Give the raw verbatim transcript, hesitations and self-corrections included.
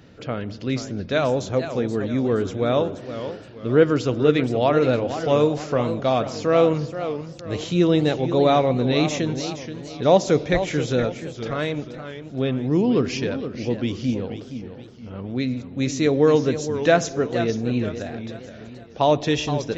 times, at least in the Dells, hopefully where you were as well. The rivers of living water that will flow from God's throne, the healing that will go out on the nations. It also pictures a time when rulership will be healed. Uh, we, we see a world that's desperately in need of that. Politicians that